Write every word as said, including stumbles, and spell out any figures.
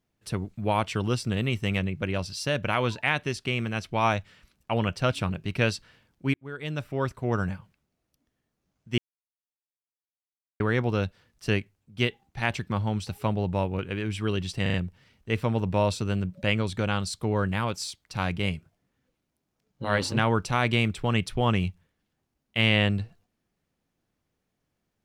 to watch or listen to anything anybody else has said, but I was at this game, and that's why I want to touch on it, because we, we're in the fourth quarter now. The, they were able to to get Patrick Mahomes to fumble the ball. It was really just him. They fumble the ball, so then the Bengals go down and score. Now it's tie game. All mm-hmm. right, so now we're tie game twenty twenty, and